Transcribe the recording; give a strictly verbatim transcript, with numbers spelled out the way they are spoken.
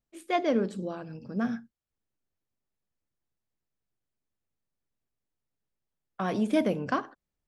일 세대를 좋아하는구나. 아, 이 세대인가?